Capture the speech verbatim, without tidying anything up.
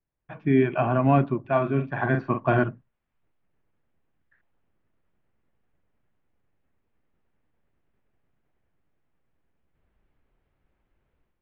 رحت الأهرامات وبتاع، وزرت حاجات في القاهرة.